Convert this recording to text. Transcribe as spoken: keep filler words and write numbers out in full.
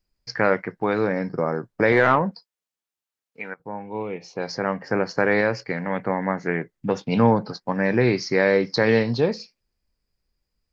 cada vez que puedo entro al playground y me pongo este, a hacer aunque sea las tareas que no me toman más de dos minutos, ponele, y si hay challenges,